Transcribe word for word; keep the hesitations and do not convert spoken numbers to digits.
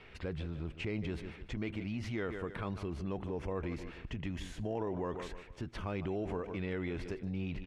legislative changes to make it easier for councils and local authorities to do smaller works to tide over in areas that need